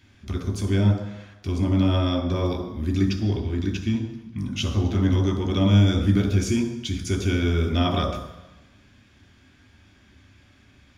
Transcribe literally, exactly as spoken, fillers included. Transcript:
predchodcovia. To znamená, dal vidličku alebo vidličky, šachovou terminológiou povedané, vyberte si, či chcete návrat